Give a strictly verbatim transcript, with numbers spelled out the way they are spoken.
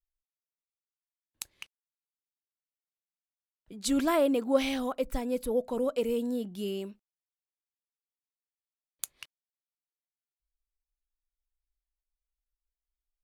Julai nĩguo heho ĩtanyĩtwo gũkorwo ĩrĩ nyingĩ.